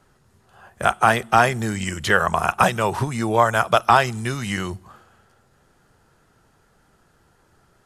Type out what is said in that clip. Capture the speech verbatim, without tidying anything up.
I, I knew you, Jeremiah. I know who you are now, but I knew you